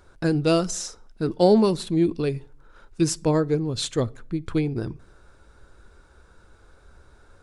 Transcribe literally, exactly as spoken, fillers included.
And thus, and almost mutely, this bargain was struck between them.